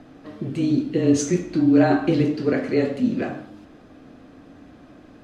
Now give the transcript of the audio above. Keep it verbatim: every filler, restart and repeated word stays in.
di eh, scrittura e lettura creativa.